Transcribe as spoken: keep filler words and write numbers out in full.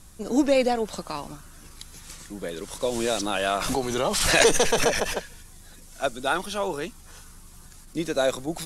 Hoe ben je daarop gekomen? Hoe ben je erop gekomen? Ja, nou ja... Hoe kom je eraf? Uit mijn duim gezogen, hè? Niet uit eigen boek